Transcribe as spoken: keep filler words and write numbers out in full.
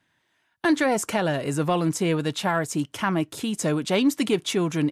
Andreas Keller is a volunteer with the charity Kama Keto, which aims to give children